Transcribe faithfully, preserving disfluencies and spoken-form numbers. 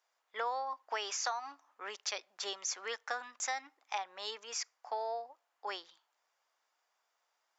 Low Kway Song, Richard James Wilkinson, and Mavis Khoo Oei.